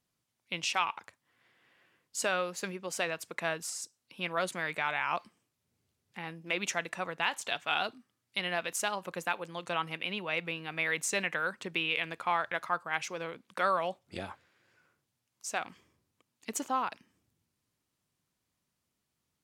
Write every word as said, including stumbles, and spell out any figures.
in shock. So some people say that's because he and Rosemary got out and maybe tried to cover that stuff up in and of itself, because that wouldn't look good on him anyway, being a married senator, to be in the car in a car crash with a girl. Yeah. So, it's a thought.